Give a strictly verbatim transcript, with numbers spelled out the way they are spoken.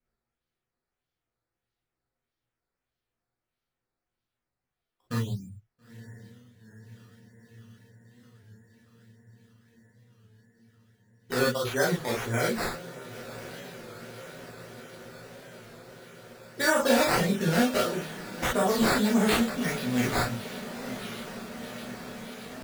Demasiado falsidade? Não, até recente, né? Estava no cinema recentemente, mas